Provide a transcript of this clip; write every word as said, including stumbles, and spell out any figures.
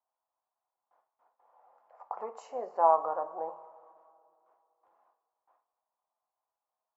включи загородный